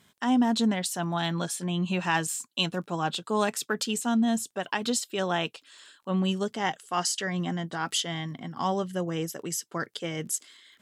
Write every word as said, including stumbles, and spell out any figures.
I imagine there's someone listening who has anthropological expertise on this, but I just feel like when we look at fostering and adoption and all of the ways that we support kids,